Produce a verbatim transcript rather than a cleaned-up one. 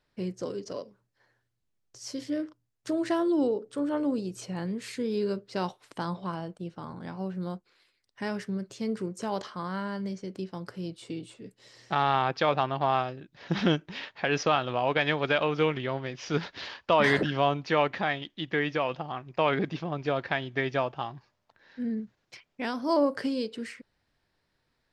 可以走一走。其实中山路，中山路以前是一个比较繁华的地方，然后什么，还有什么天主教堂啊那些地方可以去一去。啊，教堂的话还是算了吧。我感觉我在欧洲旅游，每次到一个地方就要看一堆教堂，到一个地方就要看一堆教堂。嗯，然后可以就是